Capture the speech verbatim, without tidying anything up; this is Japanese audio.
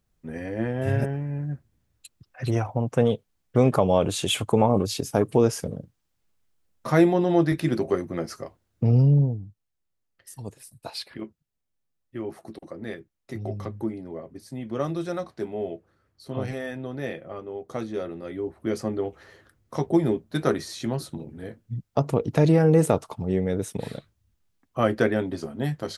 ねえ。イタリア本当に文化もあるし、食もあるし、最高ですよね。買い物もできるとこは良くないですか？うん。そうですね。確かよ洋服とかね、に。結構かっうん。こいいのが、別にブランドじゃなくても、そのはい。辺のね、あの、カジュアルな洋服屋さんでも、かっこいいの売ってたりしますもんね。あとはイタリアンレザーとかも有名ですもんね。あ、イタリアンレザーね。確